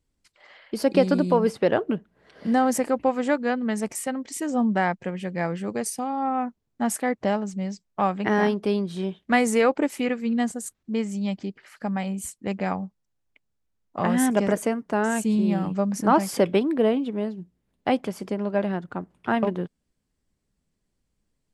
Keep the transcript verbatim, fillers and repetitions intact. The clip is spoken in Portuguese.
Isso aqui é todo o povo E esperando? não, esse aqui é o povo jogando, mas é que você não precisa andar pra jogar. O jogo é só nas cartelas mesmo. Ó, vem Ah, cá. entendi. Mas eu prefiro vir nessas mesinhas aqui que fica mais legal. Ó, Ah, esse dá aqui pra é... sentar Sim, ó, aqui. vamos sentar Nossa, é aqui. bem grande mesmo. Eita, você tem no lugar errado, calma. Ai, meu Deus.